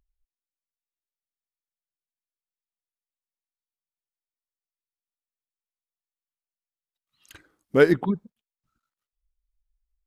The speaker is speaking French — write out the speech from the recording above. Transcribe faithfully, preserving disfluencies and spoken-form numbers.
Bah, écoute